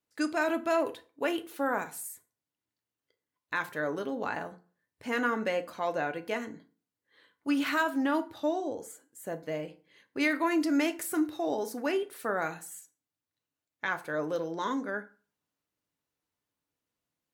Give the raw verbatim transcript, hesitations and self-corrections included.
Scoop out a boat. Wait for us." After a little while, Panombé called out again. "We have no poles," said they. "We are going to make some poles. Wait for us." After a little longer,